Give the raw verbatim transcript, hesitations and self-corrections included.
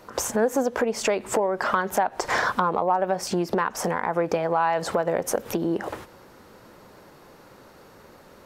So this is a pretty straightforward concept. Um, a lot of us use maps in our everyday lives, whether it's at the